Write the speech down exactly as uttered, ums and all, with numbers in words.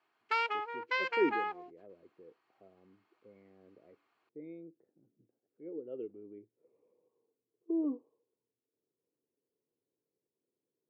It's a pretty good movie. I liked it. Um, and I think, I forget what other movie.